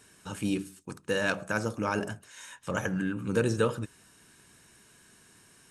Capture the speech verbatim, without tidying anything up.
خفيف، كنت كنت عايز اكله علقه. فراح المدرس ده واخد